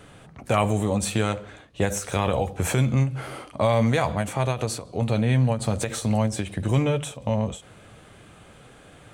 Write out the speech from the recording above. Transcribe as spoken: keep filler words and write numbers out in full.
da wo wir uns hier jetzt gerade auch befinden. Ähm, ja, mein Vater hat das Unternehmen neunzehnhundertsechsundneunzig gegründet.